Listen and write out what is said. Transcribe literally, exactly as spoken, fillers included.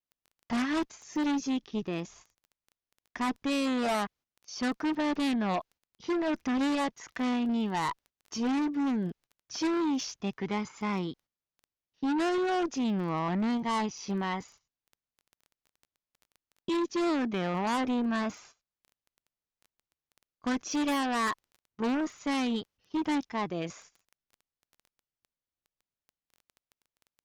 多発する時期です。家庭や職場での火の取り扱いには十分注意してください。火の用心をお願いします。以上で終わります。こちらは防災日高です。